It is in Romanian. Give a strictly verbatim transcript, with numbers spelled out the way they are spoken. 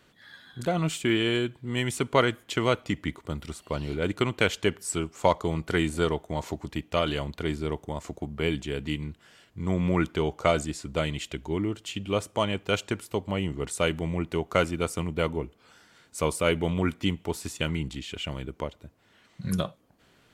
Da, nu știu, e, mie mi se pare ceva tipic pentru spanioli. Adică nu te aștepți să facă un trei zero cum a făcut Italia, un trei zero cum a făcut Belgia, din nu multe ocazii să dai niște goluri, ci la Spania te aștepți tocmai invers, să aibă multe ocazii, dar să nu dea gol. Sau să aibă mult timp posesia mingii și așa mai departe. Da.